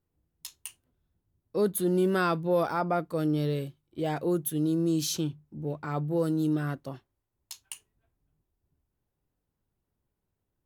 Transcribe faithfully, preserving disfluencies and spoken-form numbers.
otu n'ime abụọ agbakọnyere ya otu n'ime isii bụ abụọ n'ime atọ.